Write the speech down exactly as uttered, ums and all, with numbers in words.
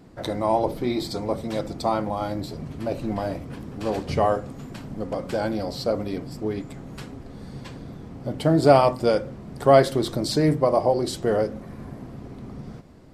And all the feast and looking at the timelines and making my little chart about Daniel's seventieth week. It turns out that Christ was conceived by the Holy Spirit